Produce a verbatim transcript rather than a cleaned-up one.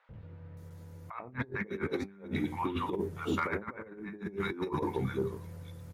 Antes de que termine el discurso, pasaré a repetir el ritmo completo.